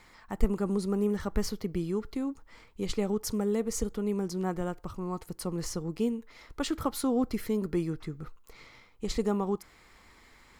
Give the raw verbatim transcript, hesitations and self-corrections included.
אתם גם מוזמנים לחפש אותי ביוטיוב, יש לי ערוץ מלא בסרטונים על תזונה דלת פחמימות וצום לסירוגין, פשוט חפשו רותי פינק ביוטיוב. יש לי גם ערוץ